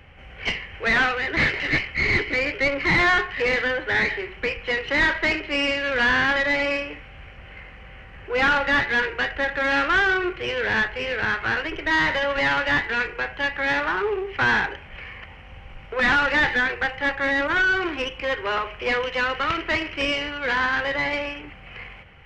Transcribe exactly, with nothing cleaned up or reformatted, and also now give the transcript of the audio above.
Well, when meeting house killers like she's preaching, shouting Tee-ra-li-day. We all got drunk but took her along, Tee-ra, Tee-ra, fa-li-ki-di-do. We all got drunk but took her along, fa. We all got drunk but took her along. He could walk the old jawbone thing, Tee-ra-li-day.